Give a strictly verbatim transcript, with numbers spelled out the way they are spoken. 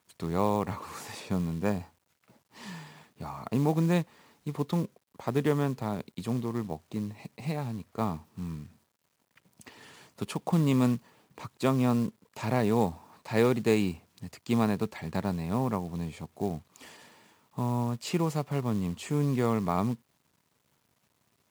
또요 라고 보내주셨는데 야, 아니 뭐 근데 이 보통 받으려면 다 이 정도를 먹긴 해, 해야 하니까 음. 또 초코님은 박정현 달아요 다이어리데이 듣기만 해도 달달하네요 라고 보내주셨고 어, 칠오사팔 번님 추운 겨울 마음